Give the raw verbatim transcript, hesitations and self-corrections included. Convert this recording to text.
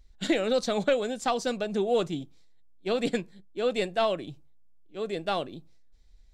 有人说陈慧文是超生本土卧底，有点有点道理，有点道理。